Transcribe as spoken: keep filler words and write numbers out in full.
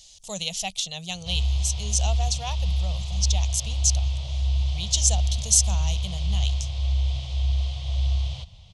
for the affection of young ladies is of as rapid growth as Jack's beanstalk, reaches up to the sky in a night,